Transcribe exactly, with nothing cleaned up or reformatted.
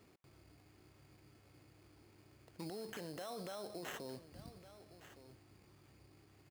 булкин дал дал ушел